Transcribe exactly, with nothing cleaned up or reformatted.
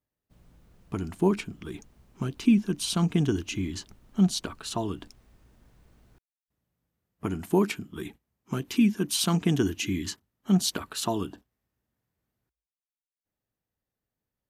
But unfortunately, my teeth had sunk into the cheese and stuck solid. But unfortunately, my teeth had sunk into the cheese and stuck solid.